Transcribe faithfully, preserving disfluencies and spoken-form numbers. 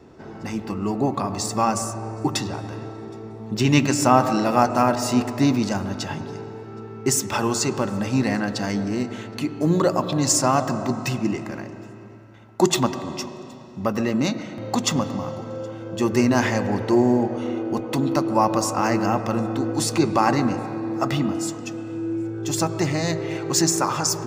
नहीं तो लोगों का विश्वास उठ जाता है। जीने के साथ लगातार सीखते भी जाना चाहिए। इस भरोसे पर नहीं रहना चाहिए कि उम्र अपने साथ बुद्धि भी लेकर आएगी। कुछ मत पूछो, बदले में कुछ मत मांगो। जो देना है वो दो, वो तुम तक वापस आएगा, परंतु उसके बारे में अभी मत सोचो। जो सत्य है उसे साहस